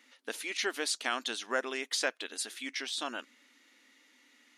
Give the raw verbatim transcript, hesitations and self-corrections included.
The future Viscount is readily accepted as a future son-in-law.